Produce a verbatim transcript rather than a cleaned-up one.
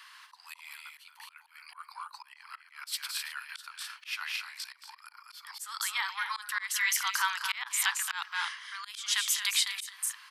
people that are doing work locally, and I guess today are just a shining example of that. Absolutely, yeah. We're going through a series called Common Chaos, talking about relationships, addictions,